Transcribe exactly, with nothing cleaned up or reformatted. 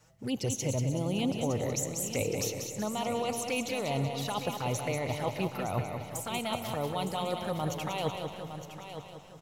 We just hit a million orders stage. No matter what stage you're in, Shopify's there to help you grow. Sign up for a one dollar per month trial.